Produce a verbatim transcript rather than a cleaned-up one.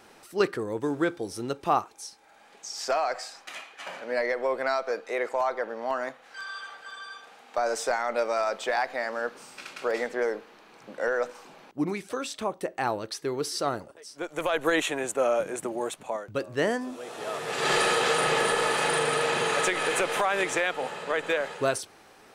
flicker over ripples in the pots. It sucks. I mean, I get woken up at eight o'clock every morning by the sound of a jackhammer breaking through the earth. When we first talked to Alex, there was silence. The, the vibration is the, is the worst part. But then... It's a, it's a prime example right there. Les